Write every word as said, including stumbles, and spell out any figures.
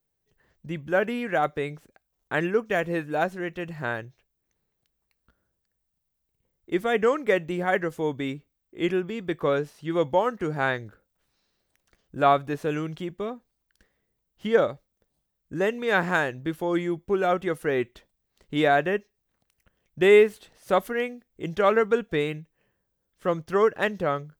the bloody wrappings and looked at his lacerated hand. "If I don't get the hydrophoby, it'll be because you were born to hang," laughed the saloon keeper. "Here, lend me a hand before you pull out your freight," he added. Dazed, suffering intolerable pain from throat and tongue,